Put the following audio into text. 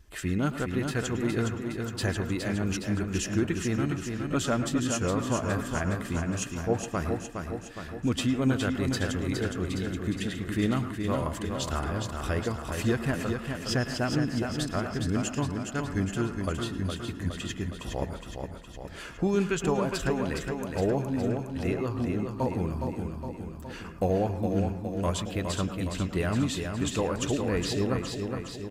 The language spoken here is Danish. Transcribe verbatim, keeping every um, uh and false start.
Kvinder, der blev tatoveret. Tatoveringerne skulle beskytte kvinderne og samtidig sørge for at fremme kvindens frugtbarhed. Motiverne, der blev tatoveret på de egyptiske kvinder, var ofte streger, prikker og firkanter, sat sammen i abstrakte mønstre, der pyntede oldtidens egyptiske kroppe. Huden består af tre lag: overhuden, læderhuden og underhuden. Overhuden, også kendt som epidermis, består af to lag celler.